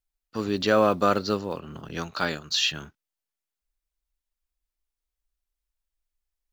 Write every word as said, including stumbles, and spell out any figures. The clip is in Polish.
powiedziała bardzo wolno, jąkając się.